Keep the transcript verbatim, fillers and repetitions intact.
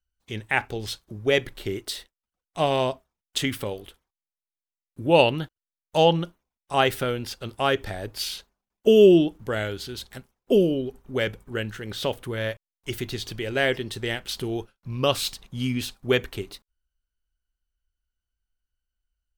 in Apple's WebKit are twofold. One, on iPhones and iPads, all browsers and all web rendering software, if it is to be allowed into the App Store, must use WebKit.